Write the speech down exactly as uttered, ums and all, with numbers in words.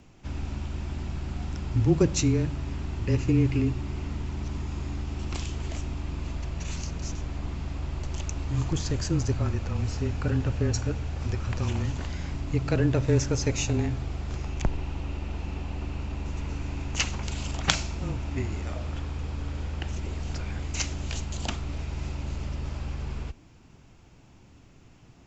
Book अच्छी है definitely, मैं कुछ सेक्शंस दिखा देता हूँ। इसे करंट अफेयर्स का दिखाता हूँ मैं। ये करंट अफेयर्स का सेक्शन है। अबे यार